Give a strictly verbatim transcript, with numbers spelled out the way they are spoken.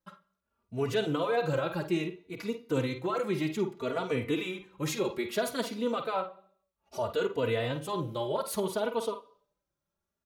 म्हज्या नव्या घराखातीर इतलीं तरेकवार विजेचीं उपकरणां मेळटलीं अशी अपेक्षाच नाशिल्ली म्हाका. हो तर पर्यायांचो नवोच संवसार कसो!